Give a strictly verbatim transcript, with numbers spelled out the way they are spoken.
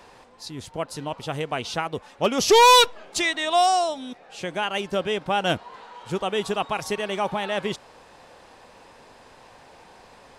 Se o Sport Sinop já rebaixado. Olha o chute de longe. Chegar aí também para, juntamente na parceria legal com a Eleve.